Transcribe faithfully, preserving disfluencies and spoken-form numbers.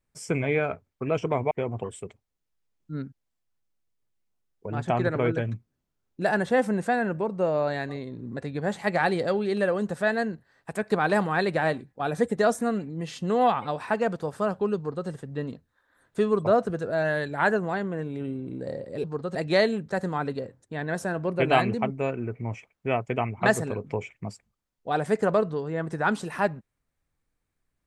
بس ان هي كلها شبه بعض، فيها متوسطه. امم. ولا انت عشان كده انا عندك راي بقول لك، تاني؟ لا انا شايف ان فعلا البورده يعني ما تجيبهاش حاجه عاليه قوي الا لو انت فعلا هتركب عليها معالج عالي. وعلى فكره دي اصلا مش نوع او حاجه بتوفرها كل البوردات اللي في الدنيا. في صح. بوردات بتبقى العدد معين من ال- البوردات الاجيال بتاعت المعالجات، يعني مثلا البورده اللي تدعم عندي لحد ال اتناشر، لا تدعم لحد ال مثلا. تلتاشر مثلا. وعلى فكره برضو هي ما تدعمش لحد